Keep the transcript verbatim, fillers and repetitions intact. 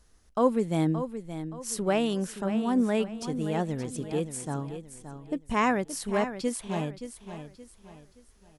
over them, over them, swaying from one leg to the other as he did so. The parrot swept his head.